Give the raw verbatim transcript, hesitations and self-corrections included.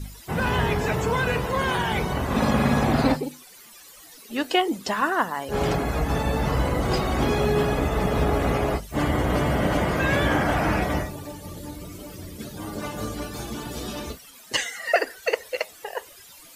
Thanks, it's running great! You can die.